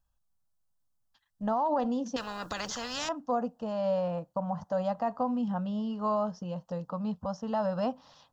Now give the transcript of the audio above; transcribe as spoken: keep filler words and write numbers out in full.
No, buenísimo, me parece bien porque como estoy acá con mis amigos y estoy con mi esposo y la bebé,